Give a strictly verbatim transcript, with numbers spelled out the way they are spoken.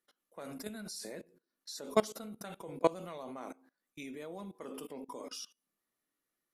Quan tenen set, s'acosten tant com poden a la mar i hi beuen per tot el cos.